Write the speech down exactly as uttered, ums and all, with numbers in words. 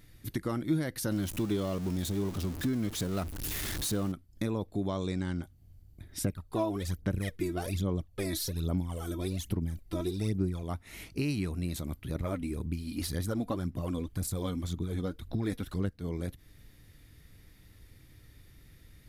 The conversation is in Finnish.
Joka on yhdeksännen studioalbuminsa julkaisun kynnyksellä. Se on elokuvallinen sekä kaunis että repivä isolla pensselillä maalaileva instrumentaalilevy, jolla ei ole niin sanottuja radiobiisejä. Sitä mukavempaa on ollut tässä ohjelmassa, kuten hyvät kuulijat, jotka olette olleet